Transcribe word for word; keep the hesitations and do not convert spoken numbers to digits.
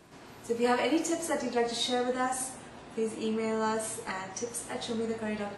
So if you have any tips that you'd like to share with us, please email us at tips at show me the curry dot com.